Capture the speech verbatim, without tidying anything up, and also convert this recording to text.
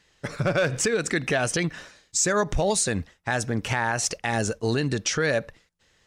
Two, it's good casting. Sarah Paulson has been cast as Linda Tripp.